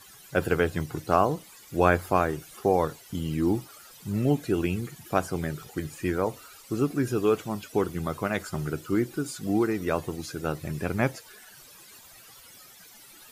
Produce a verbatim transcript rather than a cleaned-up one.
através de um portal Wi-Fi for E U multilink facilmente reconhecível. Os utilizadores vão dispor de uma conexão gratuita, segura e de alta velocidade à internet,